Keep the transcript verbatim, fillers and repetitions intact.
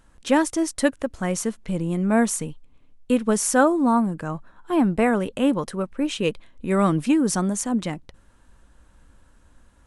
Justice took the place of pity and mercy. It was so long ago, I am barely able to appreciate your own views on the subject.